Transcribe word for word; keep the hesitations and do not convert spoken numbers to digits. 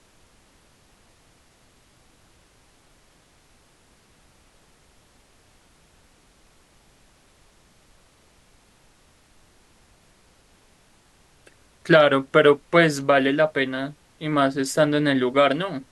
Claro, pero pues vale la pena y más estando en el lugar, ¿no?